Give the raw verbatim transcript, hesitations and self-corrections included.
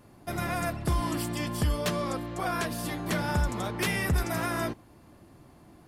Тушь течет по щекам, обидно.